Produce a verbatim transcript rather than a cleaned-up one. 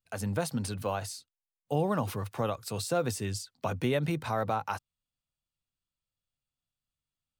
as investment advice or an offer of products or services by B N P Paribas.